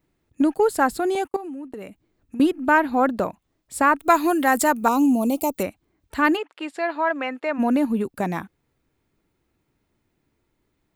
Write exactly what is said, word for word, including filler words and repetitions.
ᱱᱩᱠᱩ ᱥᱟᱥᱚᱱᱤᱭᱟᱹ ᱠᱚ ᱢᱩᱫᱽᱨᱮ ᱢᱤᱫ ᱵᱟᱨ ᱦᱚᱲᱫᱚ ᱥᱟᱛᱵᱟᱦᱚᱱ ᱨᱟᱡᱟ ᱵᱟᱝ ᱢᱚᱱᱮ ᱠᱟᱛᱮ ᱛᱷᱟᱹᱱᱤᱛ ᱠᱤᱥᱟᱹᱬ ᱦᱚᱲ ᱢᱮᱱᱛᱮ ᱢᱚᱱᱮ ᱦᱩᱭᱩᱜ ᱠᱟᱱᱟ ᱾